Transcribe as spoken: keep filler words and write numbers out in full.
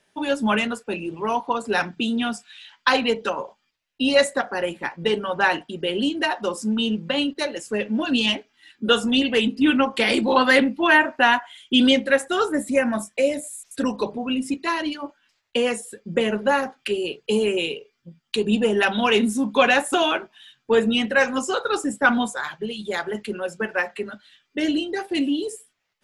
rubios, morenos, pelirrojos, lampiños, hay de todo. Y esta pareja de Nodal y Belinda, dos mil veinte les fue muy bien. dos mil veintiuno, que hay boda en puerta. Y mientras todos decíamos, es truco publicitario, es verdad que, eh, que vive el amor en su corazón, pues mientras nosotros estamos, hable y hable que no es verdad, que no. Belinda feliz,